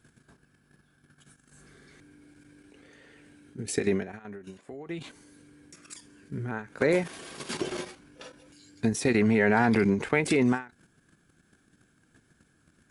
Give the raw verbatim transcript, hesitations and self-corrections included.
We'll set him at one hundred forty, mark there, and set him here at one hundred twenty and mark